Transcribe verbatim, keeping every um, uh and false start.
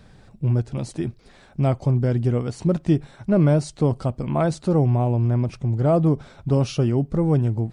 umetnosti. Nakon Bergerove smrti na mesto kapelmajstora u malom nemačkom gradu došao je upravo njegov